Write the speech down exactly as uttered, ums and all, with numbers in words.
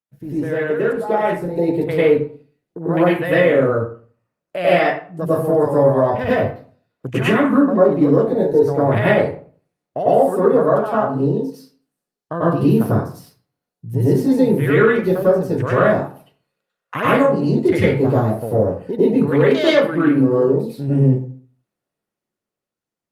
there, there's guys that they could take right there at the fourth overall pick. But Jon Gruden might be looking at this going, hey, all three of our top needs are defense. This is a very defensive draft. I don't need to take a guy at four. It'd be great to have Greedy Williams. Mm-hmm.